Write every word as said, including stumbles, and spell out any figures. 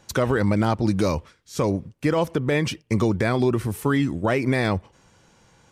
Discover and Monopoly Go. So get off the bench and go download it for free right now.